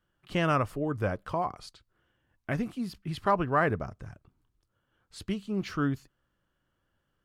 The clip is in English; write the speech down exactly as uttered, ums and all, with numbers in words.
cannot afford that cost. I think he's he's probably right about that. Speaking truth